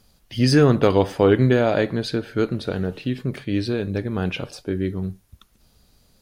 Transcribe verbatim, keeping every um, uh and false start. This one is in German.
Diese und darauf folgende Ereignisse führten zu einer tiefen Krise in der Gemeinschaftsbewegung.